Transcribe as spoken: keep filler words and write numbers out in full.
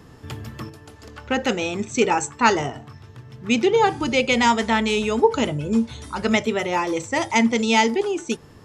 ප්‍රථමයෙන් සිරස්තල විදුලි අර්බුදය ගැන අවධානය යොමු කරමින් අගමැතිවරයා ලෙස ඇන්තනි ඇල්බනීසි